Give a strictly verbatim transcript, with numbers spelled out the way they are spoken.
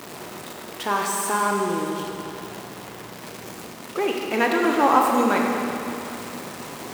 Czasami. Great, and I don't know how often you might